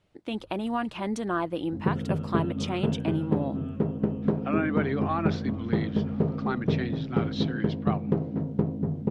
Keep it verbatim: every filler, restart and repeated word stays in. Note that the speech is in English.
think anyone can deny the impact of climate change anymore. I don't know anybody who honestly believes climate change is not a serious problem.